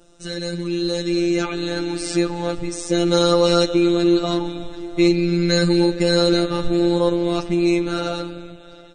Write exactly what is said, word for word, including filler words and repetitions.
أنزله الذي يعلم السر في السماوات والأرض إنه كان غفورا رحيما.